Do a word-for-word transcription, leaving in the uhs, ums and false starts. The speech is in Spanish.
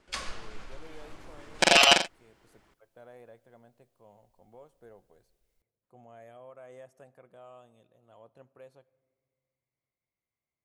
Eh, yo le había dicho a ella que pues, se contactara directamente con, con vos, pero pues como ahí ahora ella está encargada en, el, en la otra empresa